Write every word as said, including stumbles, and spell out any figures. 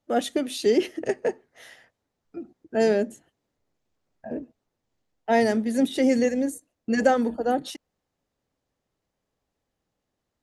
Başka bir şey. Evet. Evet. Aynen bizim şehirlerimiz neden bu kadar çi